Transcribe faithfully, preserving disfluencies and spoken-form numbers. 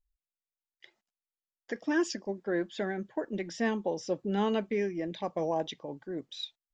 The classical groups are important examples of non-abelian topological groups.